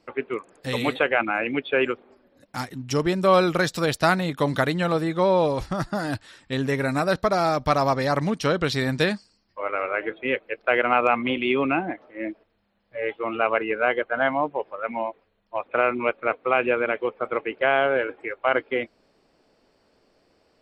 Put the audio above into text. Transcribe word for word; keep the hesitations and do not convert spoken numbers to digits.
Fitur, con eh, mucha gana y mucha ilusión. Yo viendo el resto de stand y con cariño lo digo, el de Granada es para, para babear mucho, ¿eh, presidente? Pues la verdad que sí, es que esta Granada mil y una, es que eh, con la variedad que tenemos, pues podemos mostrar nuestras playas de la costa tropical, el geoparque